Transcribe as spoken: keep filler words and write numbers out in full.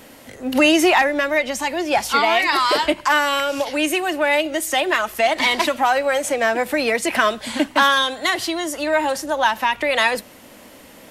Wheezy, I remember it just like it was yesterday. Oh my God. um, Wheezy was wearing the same outfit, and she'll probably wear the same outfit for years to come. Um, no, she was, you were a host of the Laugh Factory, and I was